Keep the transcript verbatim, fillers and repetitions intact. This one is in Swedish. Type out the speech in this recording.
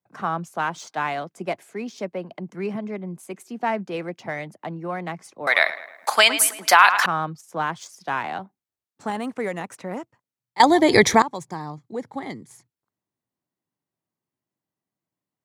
com slash style to get free shipping and three sixty-five day returns on your next order. Quince.com slash style. Planning for your next trip? Elevate your travel style with Quince.